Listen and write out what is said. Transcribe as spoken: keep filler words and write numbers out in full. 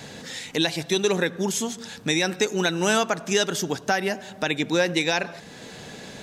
en la gestión de los recursos mediante una nueva partida presupuestaria para que puedan llegar